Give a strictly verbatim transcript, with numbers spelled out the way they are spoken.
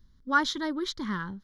Why should I wish to have?